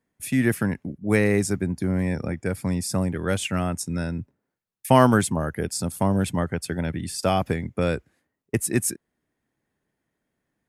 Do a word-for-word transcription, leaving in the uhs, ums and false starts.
a few different ways I've been doing it, like definitely selling to restaurants and then farmers markets. Now farmers markets are going to be stopping, but it's it's